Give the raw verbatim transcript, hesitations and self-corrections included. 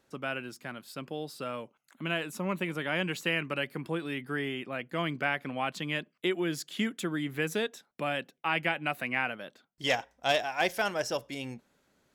about it is kind of simple. So, I mean, I, someone thinks like, I understand, but I completely agree. Like going back and watching it, it was cute to revisit, but I got nothing out of it. Yeah, I, I found myself being